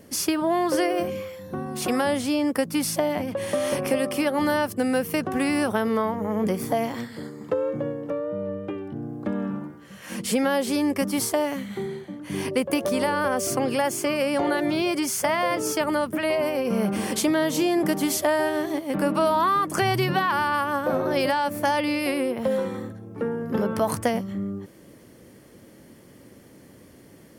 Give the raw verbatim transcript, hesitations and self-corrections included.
Si bronzée, j'imagine que tu sais que le cuir neuf ne me fait plus vraiment d'effet. J'imagine que tu sais, les tequilas sont glacés, on a mis du sel sur nos plaies. J'imagine que tu sais que pour rentrer du bar, il a fallu me porter.